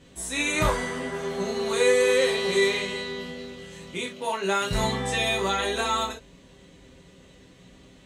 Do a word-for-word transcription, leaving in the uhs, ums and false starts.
Y por la noche baila.